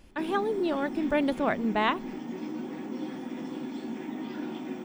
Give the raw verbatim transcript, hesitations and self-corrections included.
Are Helen York and Brenda Thornton back?